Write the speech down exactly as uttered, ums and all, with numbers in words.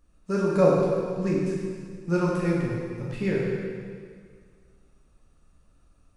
Little goat, bleat. Little table, appear.